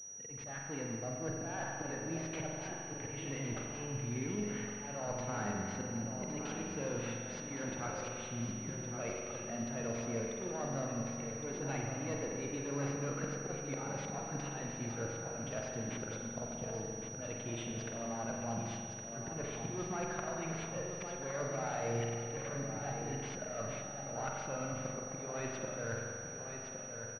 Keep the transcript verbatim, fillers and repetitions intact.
exactly in love with that, but at least kept the patient in plain view at all times. And in the case of severe intoxication, like end-tidal C O two on them, there was an idea that maybe there was no, because let's be honest, oftentimes these are congestants, there's multiple medications going on at once. And a few of my colleagues swear by different methods of naloxone for opioids, whether